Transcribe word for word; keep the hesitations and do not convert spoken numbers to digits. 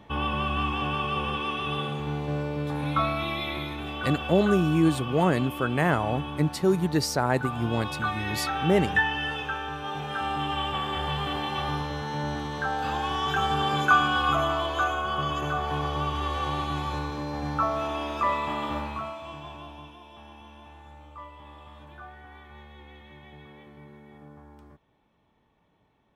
And only use one for now until you decide that you want to use many.